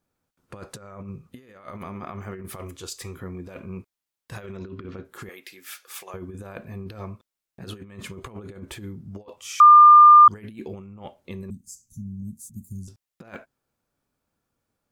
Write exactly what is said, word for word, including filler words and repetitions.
But um, yeah, I'm, I'm I'm having fun just tinkering with that and having a little bit of a creative flow with that. And um, as we mentioned, we're probably going to watch Ready or Not in the next few weeks because that